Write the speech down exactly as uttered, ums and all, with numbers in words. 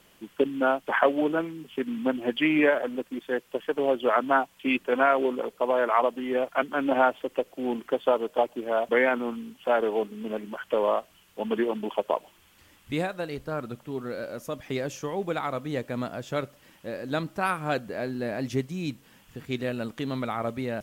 يتم تحولا في المنهجية التي سيتخذها الزعماء في تناول القضايا العربية، أم أنها ستكون كسابقاتها بيان فارغ من المحتوى ومليء بالخطابة. في هذا الإطار دكتور صبحي، الشعوب العربية كما أشرت لم تعهد الجديد في خلال القمم العربية